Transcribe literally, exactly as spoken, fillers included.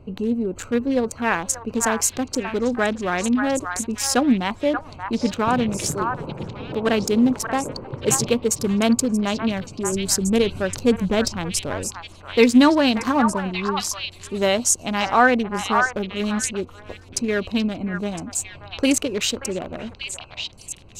I gave you a trivial task because I expected Little Red Riding Hood to be so method you could draw it in your sleep. But what I didn't expect is to get this demented nightmare fuel you submitted for a kid's bedtime story. There's no way in hell I'm going to use this, and I already regret agreeing to, to your payment in advance. Please get your shit together.